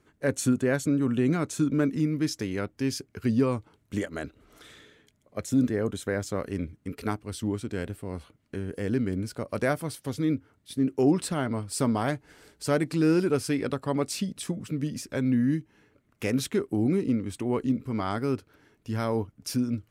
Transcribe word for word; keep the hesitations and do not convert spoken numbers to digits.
af tid. Det er sådan, jo længere tid man investerer, des rigere bliver man. Og tiden, det er jo desværre så en, en knap ressource, det er det for øh, alle mennesker. Og derfor for sådan en, sådan en oldtimer som mig, så er det glædeligt at se, at der kommer ti tusind vis af nye, ganske unge investorer ind på markedet. De har jo tiden